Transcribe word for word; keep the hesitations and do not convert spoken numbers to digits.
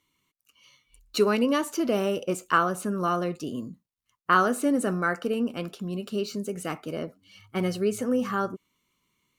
Joining us today is Allison Lawler-Dean. Allison is a marketing and communications executive and has recently held